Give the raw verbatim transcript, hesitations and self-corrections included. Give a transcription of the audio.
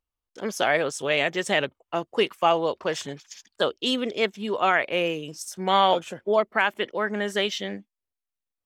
I'm sorry, Josue. I just had a, a quick follow-up question. So even if you are a small Oh, sure. for-profit organization,